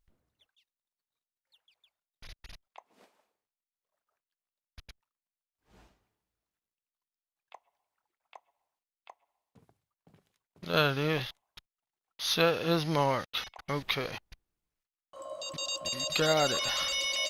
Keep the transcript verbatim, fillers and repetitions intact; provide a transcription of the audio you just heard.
That is set as marked. Okay. You got it.